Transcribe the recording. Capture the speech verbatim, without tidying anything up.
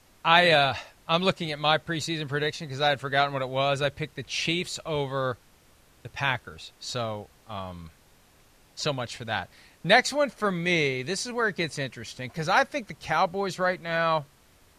I, uh, I'm looking at my preseason prediction because I had forgotten what it was. I picked the Chiefs over the Packers. So, um, so much for that. Next one for me, this is where it gets interesting because I think the Cowboys right now